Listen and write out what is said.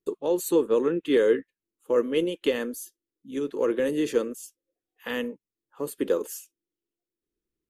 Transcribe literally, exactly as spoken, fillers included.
He also volunteered for many camps, youth organizations, and hospitals.